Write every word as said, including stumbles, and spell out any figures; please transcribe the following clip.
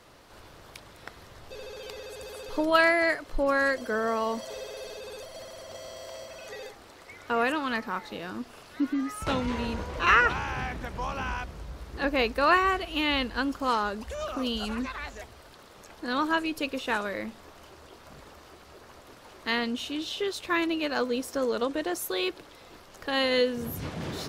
Poor, poor girl. Oh, I don't want to talk to you. So mean. Ah! Okay, go ahead and unclog, clean. And then I'll have you take a shower. And she's just trying to get at least a little bit of sleep, because